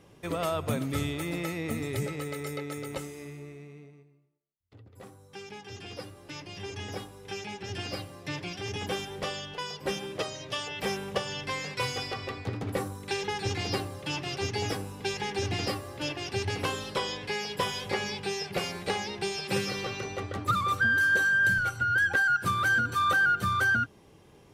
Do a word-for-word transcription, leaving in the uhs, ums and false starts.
बने।